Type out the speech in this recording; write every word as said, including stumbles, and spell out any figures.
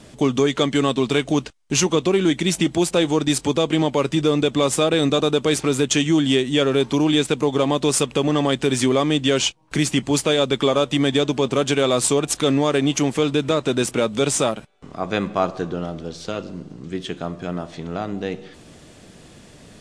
Locul doi campionatul trecut. Jucătorii lui Cristi Pustai vor disputa prima partidă în deplasare în data de paisprezece iulie, iar returul este programat o săptămână mai târziu la Mediaș. Cristi Pustai a declarat imediat după tragerea la sorți că nu are niciun fel de date despre adversar. Avem parte de un adversar, vicecampioana Finlandei.